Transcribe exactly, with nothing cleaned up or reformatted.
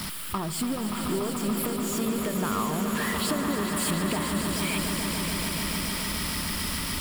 啊，是用逻辑分析的脑深入情感。